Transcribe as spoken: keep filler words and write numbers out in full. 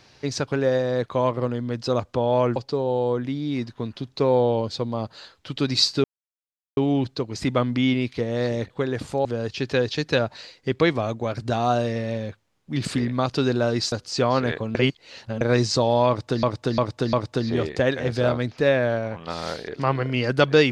Pensa a quelle corrono in mezzo alla polvere, foto lì con tutto, insomma, tutto distrutto, questi bambini che quelle foto, eccetera, eccetera, e poi va a guardare il Sì, filmato della ristorazione sì, con i resort, gli, resort, gli, resort, gli sì, hotel, è esatto. veramente, Una, mamma il- mia, da brividi.